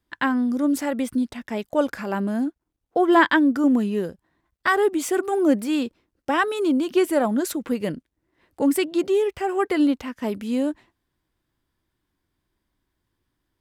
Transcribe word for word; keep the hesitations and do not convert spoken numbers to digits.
आं रुम सार्भिसनि थाखाय कल खालामो, अब्ला आं गोमोयो आरो बिसोर बुङो दि बा मिनिटनि गेजेरावनो सौफैगोन। गंसे गिदिरथार ह'टेलनि थाखाय बेयो